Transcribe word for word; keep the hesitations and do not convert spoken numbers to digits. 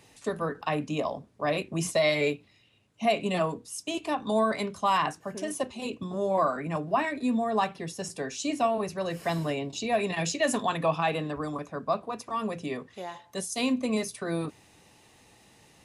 extrovert ideal, right? We say, hey, you know, speak up more in class, participate mm-hmm. more. You know, why aren't you more like your sister? She's always really friendly and she, you know, she doesn't want to go hide in the room with her book. What's wrong with you? Yeah. The same thing is true